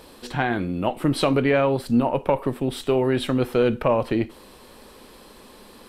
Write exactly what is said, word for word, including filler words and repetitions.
hand, not from somebody else, not apocryphal stories from a third party.